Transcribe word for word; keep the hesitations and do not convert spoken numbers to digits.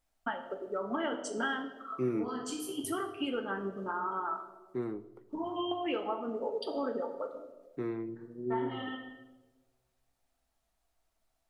영화였지만 음. 와 지진이 저렇게 일어나는구나. 음. 그 영화 본 지가 엄청 오래되었거든. 음. 나는